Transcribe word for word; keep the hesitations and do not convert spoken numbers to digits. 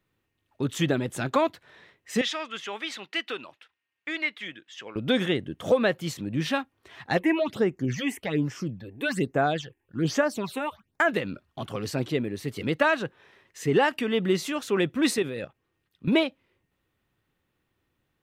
Au-dessus d'un mètre cinquante, ses chances de survie sont étonnantes. Une étude sur le degré de traumatisme du chat a démontré que jusqu'à une chute de deux étages, le chat s'en sort indemne. Entre le cinquième et le septième étage, c'est là que les blessures sont les plus sévères. Mais